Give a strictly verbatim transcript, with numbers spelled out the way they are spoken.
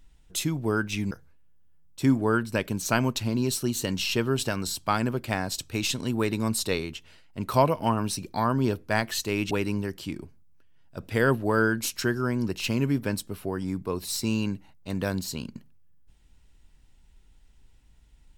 Two words you Two words that can simultaneously send shivers down the spine of a cast patiently waiting on stage and call to arms the army of backstage waiting their cue. A pair of words triggering the chain of events before you, both seen and unseen.